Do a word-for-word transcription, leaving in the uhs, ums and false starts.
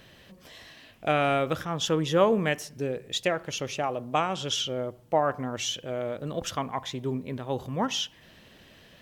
Uh, we gaan sowieso met de sterke sociale basispartners uh, een opschoonactie doen in de Hoge Mors.